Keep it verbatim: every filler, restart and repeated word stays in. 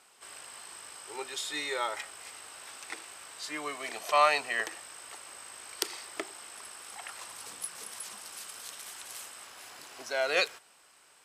And we'll just see uh, see what we can find here. Is that it?